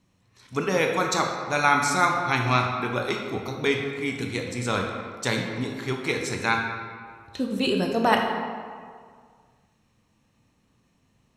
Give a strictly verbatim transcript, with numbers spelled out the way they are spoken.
Vấn đề quan trọng là làm sao hài hòa được lợi ích của các bên khi thực hiện di rời, tránh những khiếu kiện xảy ra. Thưa quý vị và các bạn,